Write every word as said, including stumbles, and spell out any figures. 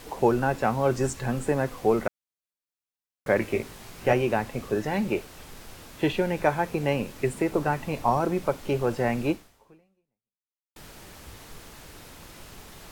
खोलना चाहूँ और जिस ढंग से मैं खोल रहा करके, क्या ये गांठें खुल जाएंगे? शिष्यों ने कहा कि नहीं, इससे तो गांठें और भी पक्की हो जाएंगी।